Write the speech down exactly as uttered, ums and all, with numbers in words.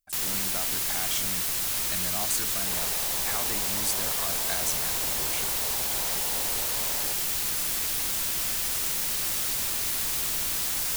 learning about their passion, and then also finding out how they use their art as an act of worship.